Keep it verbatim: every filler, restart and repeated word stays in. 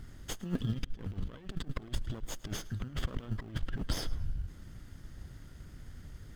liegt der bewaldete Golfplatz des Bühlvader Golfclubs.